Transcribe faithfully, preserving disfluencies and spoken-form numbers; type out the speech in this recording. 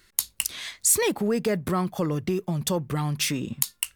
Snake wey get brown color dey on top brown tree.